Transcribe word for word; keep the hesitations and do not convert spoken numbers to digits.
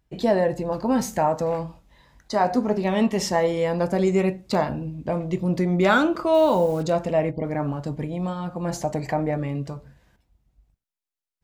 Chiederti, ma com'è stato? Cioè, tu praticamente sei andata lì dire- cioè, da- di punto in bianco o già te l'hai riprogrammato prima? Com'è stato il cambiamento?